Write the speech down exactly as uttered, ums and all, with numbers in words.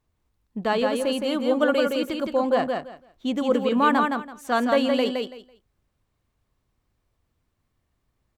தயவு செய்து உங்களுடைய சீட்டுக்கு போங்க. இது ஒரு விமானம், சந்தை இல்லை.